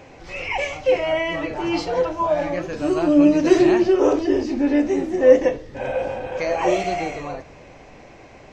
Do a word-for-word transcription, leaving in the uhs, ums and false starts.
তোমার